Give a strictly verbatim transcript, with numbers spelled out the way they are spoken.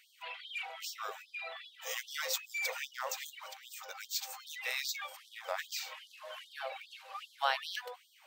So, hey, you guys will be doing out with me for the next forty days or forty nights. Why not?